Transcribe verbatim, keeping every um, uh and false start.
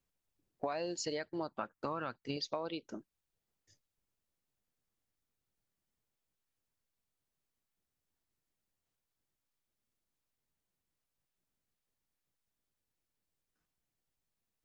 ¿Cuál sería como tu actor o actriz favorito?